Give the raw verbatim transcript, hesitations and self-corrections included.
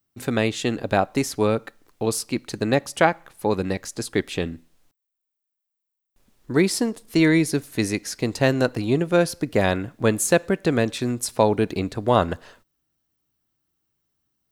information about this work or skip to the next track for the next description. Recent theories of physics contend that the universe began when separate dimensions folded into one,